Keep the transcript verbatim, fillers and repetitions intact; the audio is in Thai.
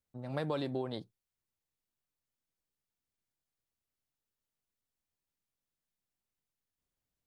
ยังไม่บริบูรณ์อีก